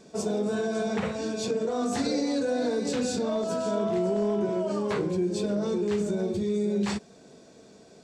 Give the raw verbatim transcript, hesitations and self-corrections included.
چرا زیر چشات کبوده تو که چند روز پیش